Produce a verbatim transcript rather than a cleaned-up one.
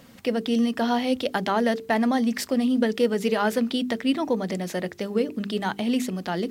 के वकील ने कहा है कि अदालत पैनामा लीक्स को नहीं बल्कि वजीर आजम की तकरीरों को मद्देनजर रखते हुए उनकी नाअहली से मुताल्लिक